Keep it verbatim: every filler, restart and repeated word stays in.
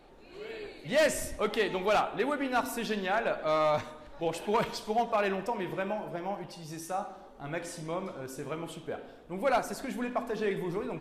Yes. Ok, donc voilà, les webinars c'est génial. Euh, bon, je pourrais, je pourrais en parler longtemps, mais vraiment, vraiment utiliser ça un maximum, euh, c'est vraiment super. Donc voilà, c'est ce que je voulais partager avec vous aujourd'hui.